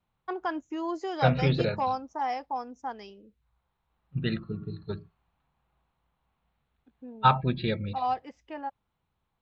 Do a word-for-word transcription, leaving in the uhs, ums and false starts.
Confuse हो जाता है कंफ्यूज कि रहता है। कौन सा है कौन सा नहीं। बिल्कुल बिल्कुल। आप हम्म। पूछिए अब मेरे से। और इसके अलावा